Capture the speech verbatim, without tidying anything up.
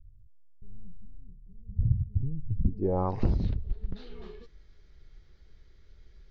плинтус идеал.